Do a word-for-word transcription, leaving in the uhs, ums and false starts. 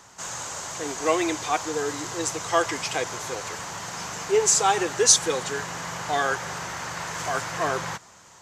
and growing in popularity is the cartridge type of filter. Inside of this filter are, are, are